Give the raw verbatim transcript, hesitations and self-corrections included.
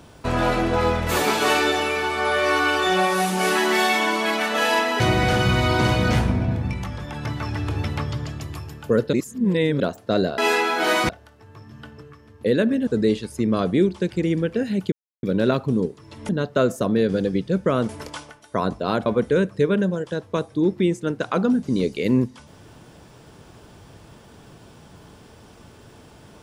ප්‍රථම රස්තල එළඹෙන ප්‍රදේශ සීමා විවෘත කිරීමට හැකි වන ලකුණු. නත්තල් සමය වන විට ප්‍රාන්ත ප්‍රාන්ත ආරවට තෙවන වරටත් පත් වූ ක්වීන්ස්ලන්ත අගමැතිනියගෙන්